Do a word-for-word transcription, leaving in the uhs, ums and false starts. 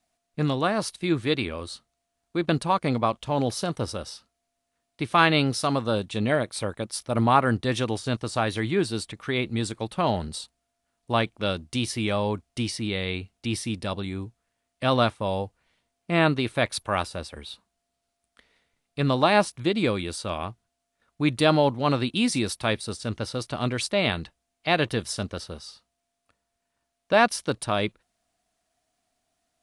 In the last few videos, we've been talking about tonal synthesis, defining some of the generic circuits that a modern digital synthesizer uses to create musical tones, like the D C O, D C A, D C W, L F O, and the effects processors. In the last video you saw, we demoed one of the easiest types of synthesis to understand, additive synthesis. That's the type